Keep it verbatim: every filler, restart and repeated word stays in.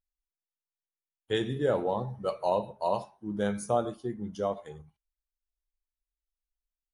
Pêdiviya wan bi av, ax û demsalekê guncav heye.